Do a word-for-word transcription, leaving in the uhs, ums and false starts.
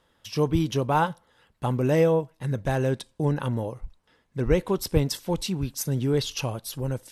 Joby Joba, Bamboleo, and the ballad Un Amor. The record spent forty weeks in the U S charts, one of